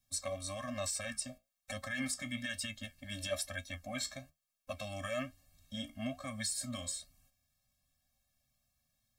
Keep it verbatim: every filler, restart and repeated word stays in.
пускал обзоры на сайте Кокреймской библиотеки, введя в строке поиска Патолурен и Муковисцидоз.